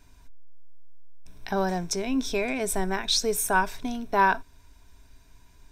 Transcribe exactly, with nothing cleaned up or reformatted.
And what I'm doing here is I'm actually softening that